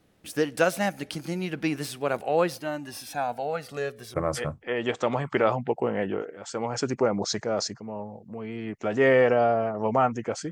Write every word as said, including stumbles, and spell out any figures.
That it doesn't have to continue to be, this is what I've always done, this is how I've always lived. This is eh, ellos estamos inspirados un poco en ello. Hacemos ese tipo de música así como muy playera, romántica, así.